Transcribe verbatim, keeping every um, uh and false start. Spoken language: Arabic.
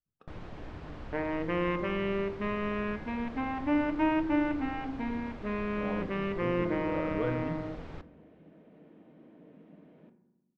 اه، بتختار الالوان دي.